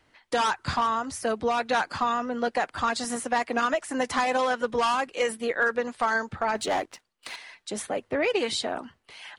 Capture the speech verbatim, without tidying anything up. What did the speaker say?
dot com. So blog dot com and look up Consciousness of Economics. And the title of the blog is The Urban Farm Project, just like the radio show.